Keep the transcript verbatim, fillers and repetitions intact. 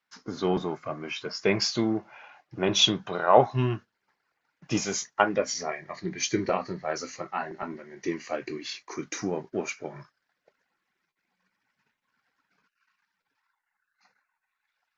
so, so Vermischtes. Denkst du, Menschen brauchen dieses Anderssein auf eine bestimmte Art und Weise von allen anderen, in dem Fall durch Kultur, Ursprung?